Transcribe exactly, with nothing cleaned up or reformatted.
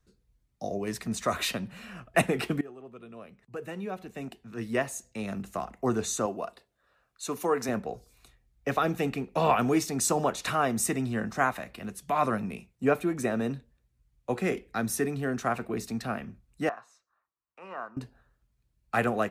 always construction, and it can be a little bit annoying. But then you have to think the yes and thought, or the so what. So for example, if I'm thinking, oh, I'm wasting so much time sitting here in traffic and it's bothering me, you have to examine, okay, I'm sitting here in traffic wasting time. Yes, and I don't like